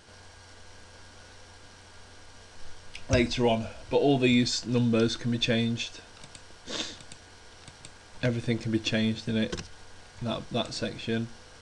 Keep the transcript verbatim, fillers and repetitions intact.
later on, but all these numbers can be changed. Everything can be changed in it, that that section.